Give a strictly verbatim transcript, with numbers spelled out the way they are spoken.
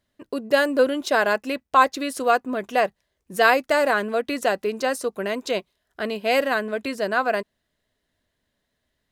उद्यान धरून शारांतली पाचवी सुवात म्हटल्यार जायत्या रानवटी जातींच्या सुकण्यांचें आनी हेर रानवटी जनावरां